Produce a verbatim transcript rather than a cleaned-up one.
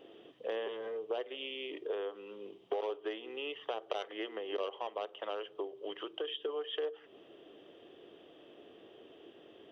ولی واضحی نیست و بقیه معیارها هم باید کنارش به وجود داشته باشه.